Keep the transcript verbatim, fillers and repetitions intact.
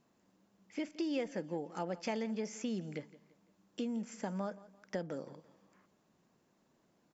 Fifty years ago, our challenges seemed insurmountable.